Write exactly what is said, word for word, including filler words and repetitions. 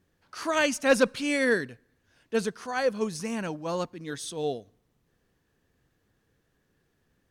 Christ has appeared. Does a cry of Hosanna well up in your soul?